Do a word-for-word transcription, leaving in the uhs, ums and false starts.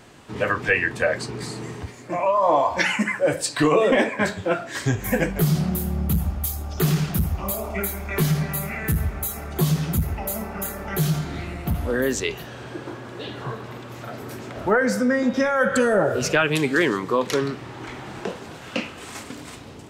Never pay your taxes. Oh, that's good. Where is he? Where's the main character? He's got to be in the green room. Go open.